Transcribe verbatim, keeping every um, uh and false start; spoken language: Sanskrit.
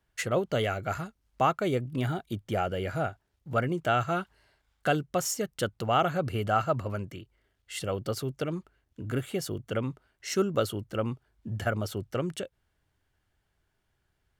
श्रौतयागः, पाकयज्ञः इत्यादयः वर्णिताः कल्पस्य चत्वारः भेदाः भवन्ति श्रौतसूत्रं गृह्यसूत्रं शुल्बसूत्रं धर्मसूत्रं च।